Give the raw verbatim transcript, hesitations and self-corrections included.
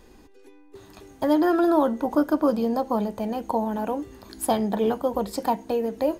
എന്നിട്ട് നമ്മൾ നോട്ട്ബുക്കൊക്കെ പൊതിയുന്ന പോലെ തന്നെ കോർണറും സെൻറ്ററിലൊക്കെ കുറച്ച് കട്ട് ചെയ്തിട്ട്